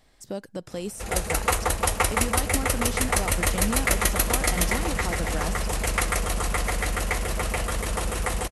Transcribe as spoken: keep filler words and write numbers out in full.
Facebook, The Place of Rest. If you'd like more information about Virginia or to support and join the cause of rest,